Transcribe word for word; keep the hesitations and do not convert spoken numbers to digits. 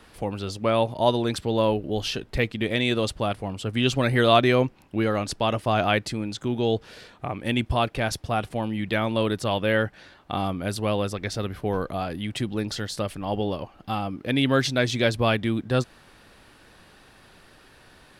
platforms as well. All the links below will sh- take you to any of those platforms. So if you just want to hear the audio, we are on Spotify, iTunes, Google, um, any podcast platform you download, it's all there. Um, as well as, like I said before, uh, YouTube links or stuff and all below. Um, any merchandise you guys buy do does